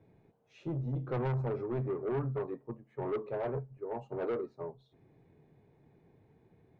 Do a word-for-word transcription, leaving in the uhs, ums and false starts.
Chidi commence à jouer des rôles dans des productions locales durant son adolescence.